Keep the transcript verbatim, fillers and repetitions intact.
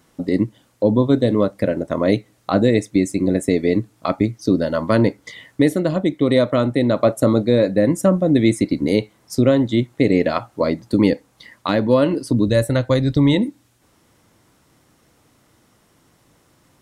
දෙන් ඔබව දැනුවත් කරන්න තමයි අද S B S සිංහල සේවයෙන් අපි සූදානම් වන්නේ. මේ සඳහා වික්ටෝරියා ප්‍රාන්තයෙන් අපත් සමග දැන් සම්බන්ධ වී සිටින්නේ සුරංජි පෙරේරා වෛද්‍යතුමිය. ආයුබෝවන් සුබ උදෑසනක් වෛද්‍යතුමියනි.